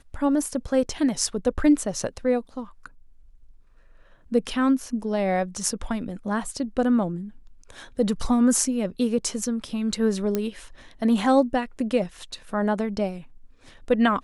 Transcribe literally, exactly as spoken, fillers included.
promised to play tennis with the princess at three o'clock. The Count's glare of disappointment lasted but a moment. The diplomacy of egotism came to his relief, and he held back the gift for another day, but not